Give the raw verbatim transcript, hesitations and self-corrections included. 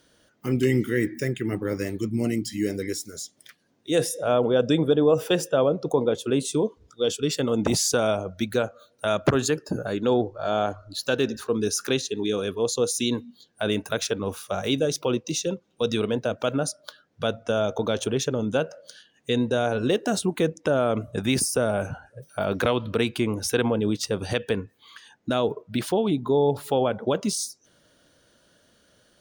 I'm doing great. Thank you, my brother, and good morning to you and the listeners. Yes, uh, we are doing very well. First, I want to congratulate you. Congratulations on this uh, bigger uh, project. I know uh, you started it from the scratch, and we have also seen uh, the interaction of uh, either as politicians or developmental partners. But uh, congratulations on that. And uh, let us look at uh, this uh, uh, groundbreaking ceremony which have happened. Now, before we go forward, what is